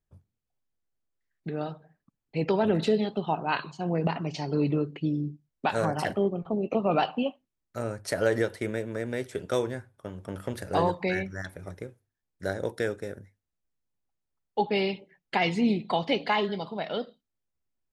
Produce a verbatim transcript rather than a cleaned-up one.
Được. Thế tôi bắt đầu trước nha, tôi hỏi bạn, xong rồi bạn phải trả lời được thì bạn ờ hỏi trả lại tôi, còn không thì tôi hỏi bạn tiếp. ờ trả lời được thì mới mới mới chuyển câu nhá, còn còn không trả lời được Ok, là là phải hỏi tiếp. Đấy, ok ok bạn. ok. Cái gì có thể cay nhưng mà không phải ớt?